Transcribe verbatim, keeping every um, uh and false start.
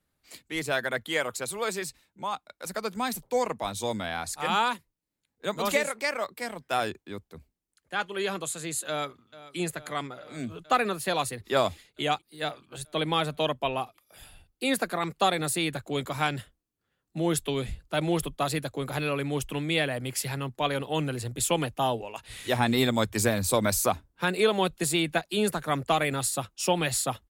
biisin aikana kierroksia. Sulla oli siis, ma, sä katsoit Maista Torpan somea äsken. Äh? No, no, kerro, siis, kerro, kerro tää juttu. Tää tuli ihan tossa siis äh, Instagram-tarinoita selasin. Joo. Ja, ja sitten oli Maisa Torpalla Instagram-tarina siitä, kuinka hän muistui, tai muistuttaa siitä, kuinka hänelle oli muistunut mieleen, miksi hän on paljon onnellisempi sometauolla. Ja hän ilmoitti sen somessa. Hän ilmoitti siitä Instagram-tarinassa somessa